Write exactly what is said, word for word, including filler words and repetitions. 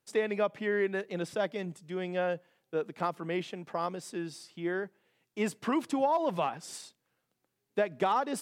standing up here in a, in a second, doing a, the, the confirmation promises here, is proof to all of us that God is